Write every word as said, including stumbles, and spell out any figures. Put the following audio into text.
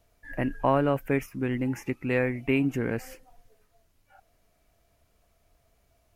and all of its buildings declared dangerous.